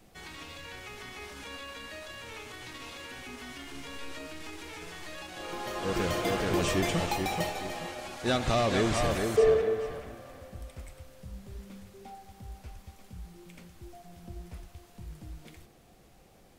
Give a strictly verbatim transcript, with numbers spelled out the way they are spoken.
我学唱，学唱，让他외우세요，외우세요。